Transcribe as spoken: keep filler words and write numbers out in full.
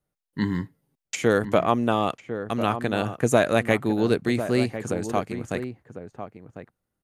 Mm-hmm. Sure, but I'm not. Sure, I'm not gonna because I like I googled it briefly because I was talking with like because I was talking with like